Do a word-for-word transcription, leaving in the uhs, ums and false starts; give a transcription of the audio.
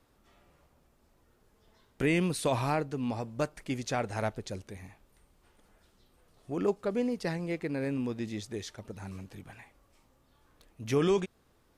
प्रेम, सौहार्द, मोहब्बत की विचारधारा पे चलते हैं, वो लोग कभी नहीं चाहेंगे कि नरेंद्र मोदी जी इस देश का प्रधानमंत्री बने। जो लोग